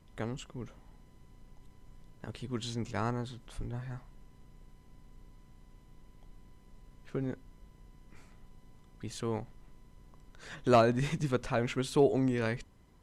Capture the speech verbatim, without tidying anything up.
Ganz gut. Okay, gut, das ist ein Clan, also von daher. Ich will... Wieso? Lol, die, die Verteilung ist mir so ungerecht.